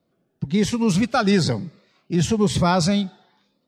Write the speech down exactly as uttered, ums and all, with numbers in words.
Porque isso nos vitaliza, isso nos fazem